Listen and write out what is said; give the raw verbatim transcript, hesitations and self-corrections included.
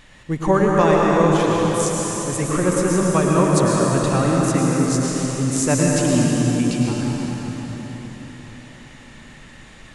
Recorded by Emotions as a criticism by Mozart of Italian singers in seventeen eighty-nine.